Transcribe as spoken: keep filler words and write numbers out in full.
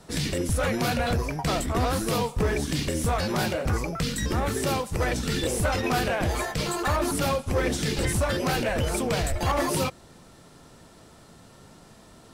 Suck my nuts, uh, I'm so fresh, suck my nuts. I'm so fresh, suck my nuts. I'm so fresh, suck my nuts. Swag, I'm so